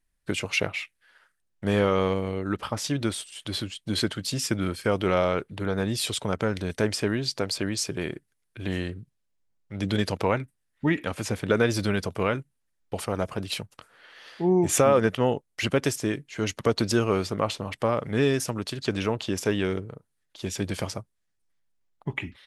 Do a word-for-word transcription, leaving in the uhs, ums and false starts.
que tu recherches. Mais euh, le principe de, ce- de, ce- de cet outil, c'est de faire de la, de l'analyse sur ce qu'on appelle des time series. Time series, c'est les, les, des données temporelles. Oui, Et en fait, ça fait de l'analyse des données temporelles pour faire de la prédiction. Et ok. ça, honnêtement, j'ai pas testé. Tu vois, je peux pas te dire euh, ça marche, ça marche pas. Mais semble-t-il qu'il y a des gens qui essayent, euh, qui essayent de faire ça. Ok.